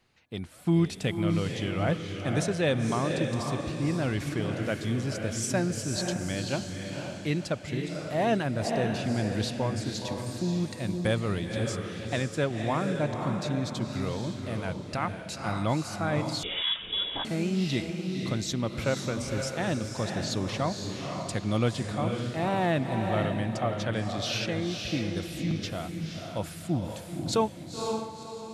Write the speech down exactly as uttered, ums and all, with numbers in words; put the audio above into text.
in food technology, right? And this is a multidisciplinary field that uses the senses to measure, interpret, and understand human responses to food and beverages. And it's a one that continues to grow and adapt alongside changing consumer preferences and, of course, the social, technological, and environmental challenges shaping the future of food. So,